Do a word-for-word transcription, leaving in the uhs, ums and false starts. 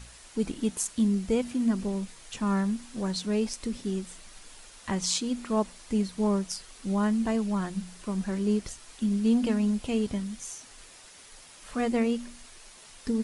with its indefinable charm, was raised to his, as she dropped these words one by one from her lips in lingering cadence. Frederick, to